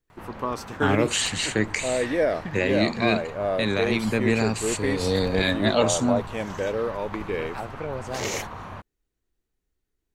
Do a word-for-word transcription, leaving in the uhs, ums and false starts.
معرفش مش فاكر. اللعيب ده بيلعب في أرسنال. على فكرة هو سهل.